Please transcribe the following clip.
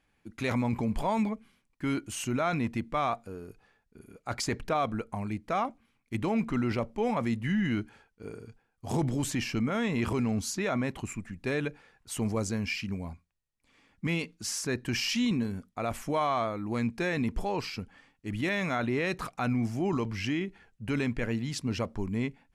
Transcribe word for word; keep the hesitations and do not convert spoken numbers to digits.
clairement comprendre que cela n'était pas euh, acceptable en l'état, et donc que le Japon avait dû euh, rebrousser chemin et renoncer à mettre sous tutelle son voisin chinois. Mais cette Chine, à la fois lointaine et proche, eh bien, allait être à nouveau l'objet de l'impérialisme japonais